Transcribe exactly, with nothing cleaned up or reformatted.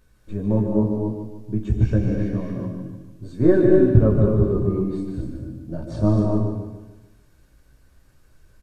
gdzie mogło być przeniesione z wielkim prawdopodobieństwem na całą